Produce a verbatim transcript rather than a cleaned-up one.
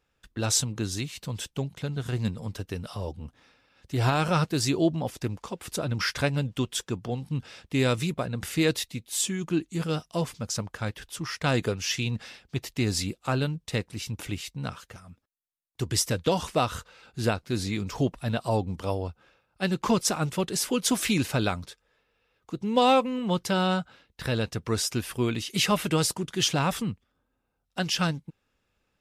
blassem Gesicht und dunklen Ringen unter den Augen. Die Haare hatte sie oben auf dem Kopf zu einem strengen Dutt gebunden, der wie bei einem Pferd die Zügel ihrer Aufmerksamkeit zu steigern schien, mit der sie allen täglichen Pflichten nachkam. »Du bist ja doch wach«, sagte sie und hob eine Augenbraue. »Eine kurze Antwort ist wohl zu viel verlangt.« »Guten Morgen, Mutter«, trällerte Bristol fröhlich. »Ich hoffe, du hast gut geschlafen.« »Anscheinend.«